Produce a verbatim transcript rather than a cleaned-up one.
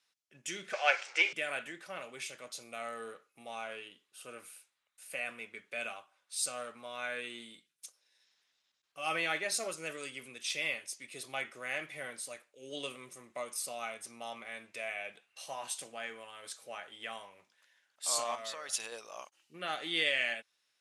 do like deep down, I do kind of wish I got to know my sort of family a bit better. So my, I mean, I guess I was never really given the chance because my grandparents, like all of them from both sides, mum and dad, passed away when I was quite young. So, oh, I'm sorry to hear that. No, yeah.